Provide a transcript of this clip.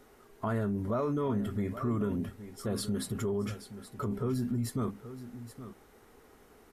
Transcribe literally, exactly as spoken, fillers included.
"I am well known to be prudent," says Mister George, composedly smoke.